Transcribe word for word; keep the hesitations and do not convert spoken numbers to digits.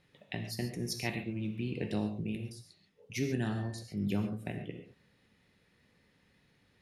and sentence category B adult males, juveniles, and young offenders.